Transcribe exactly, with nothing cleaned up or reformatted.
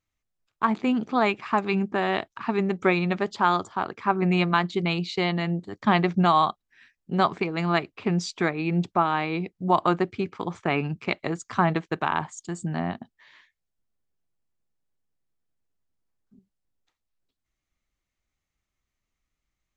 I think like having the having the brain of a child, ha- like having the imagination and kind of not not feeling like constrained by what other people think is kind of the best, isn't it?